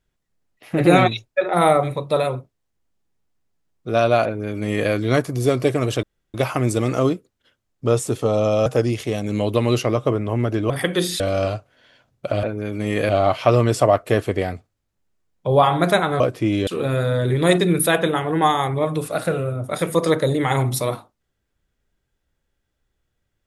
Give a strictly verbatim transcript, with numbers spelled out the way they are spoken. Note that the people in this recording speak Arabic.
لكن انا ماليش فرقه مفضله قوي. لا لا، يعني اليونايتد زي ما قلت لك انا بشجعها من زمان قوي. بس فتاريخ يعني الموضوع ملوش علاقه بان هم ما دلوقتي بحبش. آه، يعني آه، حالهم يصعب على الكافر يعني. هو عامه انا دلوقتي آه، اليونايتد من ساعه اللي عملوه مع رونالدو في اخر في اخر فتره كان ليه معاهم بصراحه.